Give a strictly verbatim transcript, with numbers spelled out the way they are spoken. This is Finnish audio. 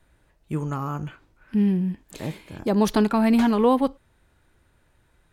junaan. Mm. Että... Ja musta on kauhean ihana luovuttaa